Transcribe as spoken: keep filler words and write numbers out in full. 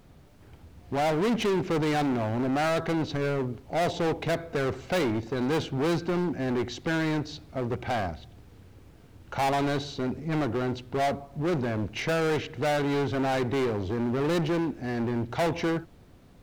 While reaching for the unknown, Americans have also kept their faith in this wisdom and experience of the past. Colonists and immigrants brought with them cherished values and ideals in religion and in culture